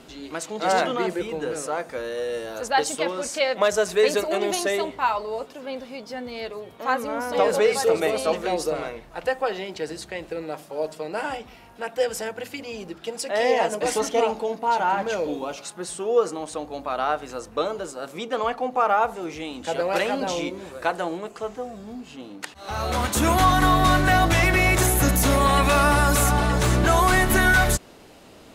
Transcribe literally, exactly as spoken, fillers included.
Mas com tudo ah, na vida, saca? É, Vocês acham pessoas... que é porque... Mas às vezes eu, eu não sei... Um vem de São Paulo, outro vem do Rio de Janeiro, fazem ah, um sonho... Talvez também, talvez também. Até com a gente, às vezes fica entrando na foto, falando, ai, Natan, você é meu preferido, porque não sei o é, que... É, as pessoas querem comparar, tipo, tipo, acho que as pessoas não são comparáveis, as bandas, a vida não é comparável, gente. Cada um Aprende, é cada um, cada um é cada um, gente.